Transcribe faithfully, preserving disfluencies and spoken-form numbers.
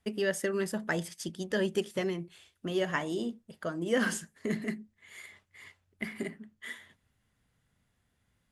que iba a ser uno de esos países chiquitos, viste, que están en medios ahí, escondidos.